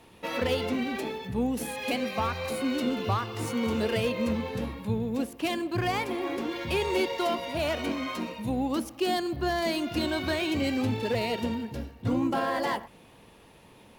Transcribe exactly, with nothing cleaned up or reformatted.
Regen, wo's kann wachsen, wachsen und regen, wo's kann brennen, in mit auf Herden, wo's kann bänken, weinen und tränen. Tumbalat.